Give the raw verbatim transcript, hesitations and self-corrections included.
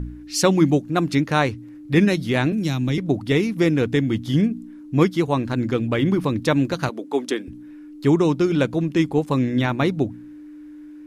Sau mười một năm triển khai, đến nay dự án nhà máy bột giấy vê en tê mười chín mới chỉ hoàn thành gần bảy mươi phần trăm các hạng mục công trình. Chủ đầu tư là công ty cổ phần nhà máy bột